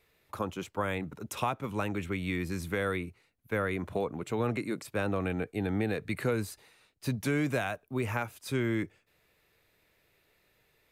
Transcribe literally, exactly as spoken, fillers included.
conscious brain, but the type of language we use is very, very important, which I want to get you to expand on in a, in a minute, because to do that, we have to